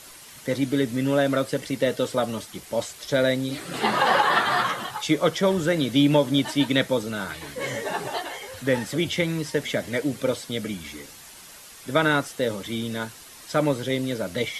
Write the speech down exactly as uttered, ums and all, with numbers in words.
kteří byli v minulém roce při této slavnosti postřeleni či očouzeni dýmovnicí k nepoznání. Den cvičení se však neúprosně blížil. dvanáctého října, samozřejmě za dešť